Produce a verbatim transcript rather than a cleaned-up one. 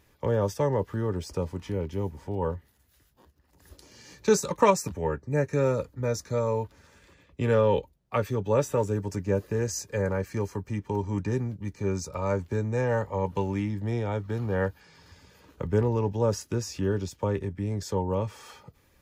Oh yeah, I was talking about pre-order stuff with G I Joe before. Just across the board, NECA, Mezco, you know, I feel blessed I was able to get this, and I feel for people who didn't, because I've been there. Oh, believe me, I've been there. I've been a little blessed this year, despite it being so rough.